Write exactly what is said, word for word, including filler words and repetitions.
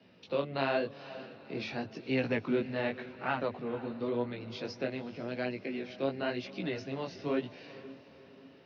Annál, és hát érdeklődnek, árakról gondolom én is ezt tenném, hogyha megállnék egy ilyen standnál, és kinézném azt, hogy